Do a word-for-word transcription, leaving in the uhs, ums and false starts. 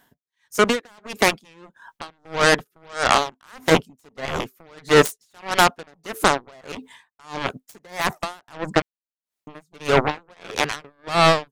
So, dear God, we thank you, um, Lord, for um, I thank you today for just showing up in a different way. Um, today, I thought I was going to do this video one way, and I love